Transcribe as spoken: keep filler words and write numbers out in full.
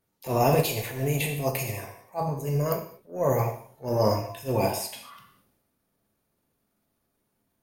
The lava came from an ancient volcano, probably Mount Waro-Wolong to the west.